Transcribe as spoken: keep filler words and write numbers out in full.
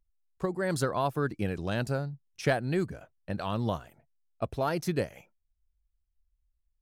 Programs are offered in Atlanta, Chattanooga, and online. Apply today.